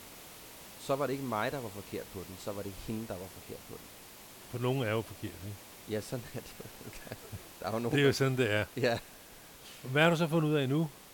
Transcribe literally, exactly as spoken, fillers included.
så var det ikke mig, der var forkert på den, så var det hende, der var forkert på den. For nogen er jo forkert, ikke? Ja, sådan er det. Der er jo nogen, det er jo sådan, det er. Ja. Hvad har du så fundet ud af nu?